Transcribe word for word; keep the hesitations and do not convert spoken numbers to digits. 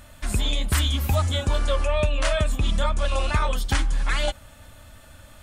Z N T, you fucking with the wrong ones. We dumping on our street. I ain't